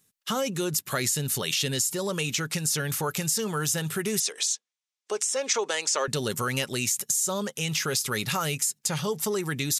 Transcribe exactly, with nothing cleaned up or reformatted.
High goods price inflation is still a major concern for consumers and producers. But central banks are delivering at least some interest rate hikes to hopefully reduce